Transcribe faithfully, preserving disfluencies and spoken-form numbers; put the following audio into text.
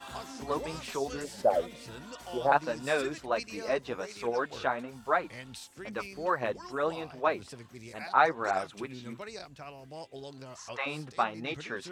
sloping shoulders sight. He hath a nose like the edge of a sword shining bright, and a forehead brilliant white, and eyebrows which you stained by nature's